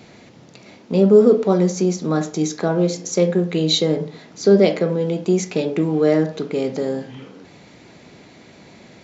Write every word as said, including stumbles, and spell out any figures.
Neighbourhood policies must discourage segregation so that communities can do well together